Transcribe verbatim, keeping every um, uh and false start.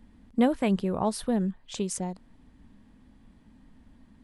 "No thank you, I'll swim," she said.